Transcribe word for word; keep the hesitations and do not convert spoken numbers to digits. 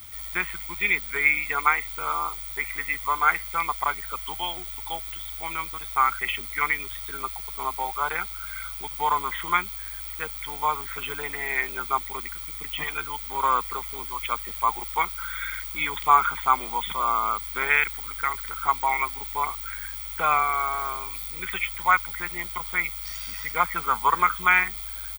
десет години, две хиляди и единадесета - две хиляди и дванадесета направиха дубъл, доколкото си спомням, дори станаха и шампиони, носители на Купата на България, отбора на Шумен. След това, за съжаление, не знам поради какви причини, нали, отбора преустанови за участие в А група и останаха само в Б републиканска хандбална група. Та, мисля, че това е последният им трофей. И сега се завърнахме